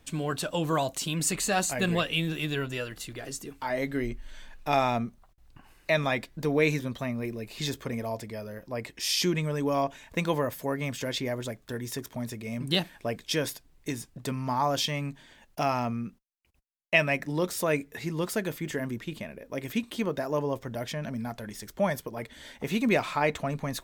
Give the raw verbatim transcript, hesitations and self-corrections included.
more to overall team success I than agree. what either of the other two guys do. I agree. Um, and, like, the way he's been playing lately, like, he's just putting it all together. Like, shooting really well. I think over a four-game stretch, he averaged, like, thirty-six points a game. Yeah. Like, just is demolishing. Um, and, like, looks like he looks like a future M V P candidate. Like, if he can keep up that level of production, I mean, not thirty-six points, but, like, if he can be a high twenty-point